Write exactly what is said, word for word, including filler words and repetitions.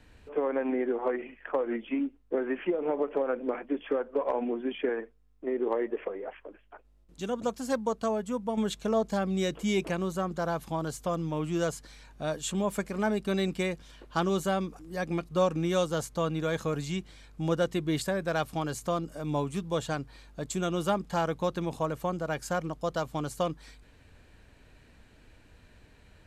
تواند نیروهای خارجی وظیفه آنها بتواند محدود شود با آموزش نیروهای دفاعی افغانستان. جناب دکتر صاحب، با توجه به مشکلات امنیتی که هنوز هم در افغانستان موجود است، شما فکر نمی‌کنین که هنوز هم یک مقدار نیاز است تا نیروهای خارجی مدت بیشتری در افغانستان موجود باشند، چون هنوز هم تحرکات مخالفان در اکثر نقاط افغانستان